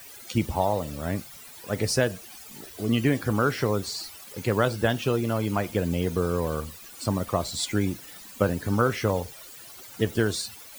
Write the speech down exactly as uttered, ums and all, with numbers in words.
keep hauling, right? Like I said, when you're doing commercial, it's like a residential, you know, you might get a neighbor or someone across the street. But in commercial, if there's